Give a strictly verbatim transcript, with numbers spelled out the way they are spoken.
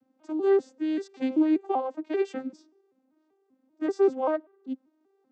to list these kingly qualifications. This is what